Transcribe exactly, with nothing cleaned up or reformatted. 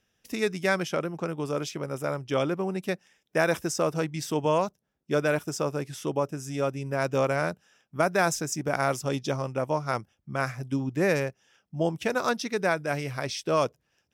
یه دیگه هم اشاره میکنه گزارش که به نظرم جالبه اونه که در اقتصادهای بی ثبات یا در اقتصادهایی که ثبات زیادی ندارن و دسترسی به ارزهای جهان روا هم محدوده، ممکنه آنچه که در دهه هشتاد